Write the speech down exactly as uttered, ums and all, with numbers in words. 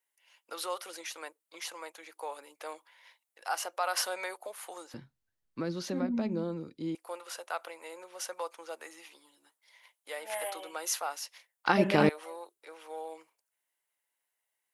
nos outros instrumentos, instrumentos de corda. Então, a separação é meio confusa. Mas você vai pegando e quando você tá aprendendo, você bota uns adesivinhos, né? E aí fica é. tudo mais fácil. Ai, cara. Eu vou, eu vou